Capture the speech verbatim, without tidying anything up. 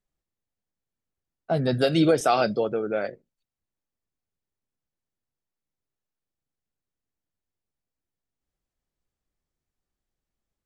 那你的人力会少很多，对不对？